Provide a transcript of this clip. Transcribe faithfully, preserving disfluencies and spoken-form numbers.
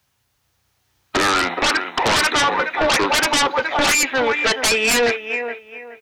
What about the poisons that they use?